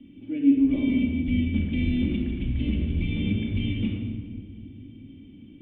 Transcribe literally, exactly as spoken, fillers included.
Ready to roll.